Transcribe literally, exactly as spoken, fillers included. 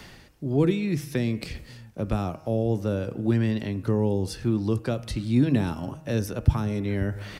What do you think about all the women and girls who look up to you now as a pioneer